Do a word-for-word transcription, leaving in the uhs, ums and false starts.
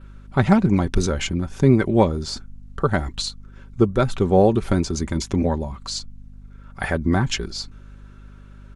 I had in my possession a thing that was, perhaps, the best of all defenses against the Morlocks. I had matches.